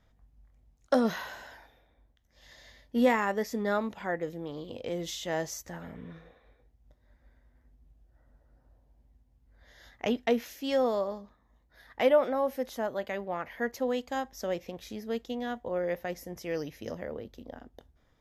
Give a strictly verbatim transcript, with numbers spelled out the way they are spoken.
Ugh. Yeah, this numb part of me is just, um, I, I feel, I don't know if it's that, like, I want her to wake up, so I think she's waking up, or if I sincerely feel her waking up.